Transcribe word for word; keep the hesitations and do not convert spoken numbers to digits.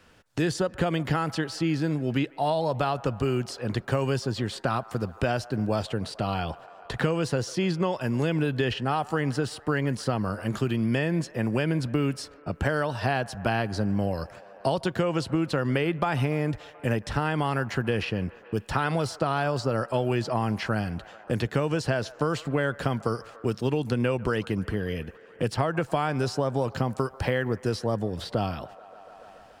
This upcoming concert season will be all about the boots, and Tecovas is your stop for the best in Western style. Tecovas has seasonal and limited edition offerings this spring and summer, including men's and women's boots, apparel, hats, bags, and more. All Tecovas boots are made by hand in a time-honored tradition with timeless styles that are always on trend. And Tecovas has first wear comfort with little to no break-in period. It's hard to find this level of comfort paired with this level of style.